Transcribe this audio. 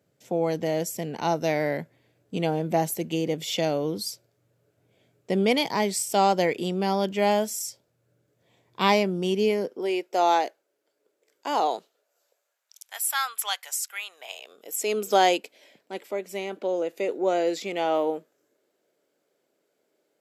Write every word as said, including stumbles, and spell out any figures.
for this and other, you know, investigative shows. The minute I saw their email address, I immediately thought, oh, that sounds like a screen name. It seems like, like, for example, if it was, you know,